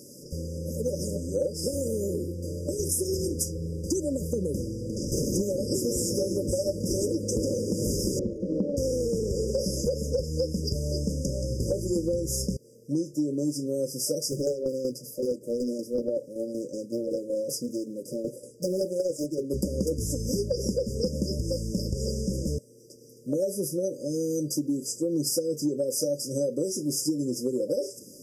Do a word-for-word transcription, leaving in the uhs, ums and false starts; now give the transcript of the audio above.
Excellent! Give him a finish! Yes, this is going to be a bad day today. Every race, meet the amazing race and section that went into Ford Cardinals robot only and do whatever else he did in the car. And whatever else he did in the car. Moses went on to be extremely salty about Saxon Hill, basically stealing his video. That's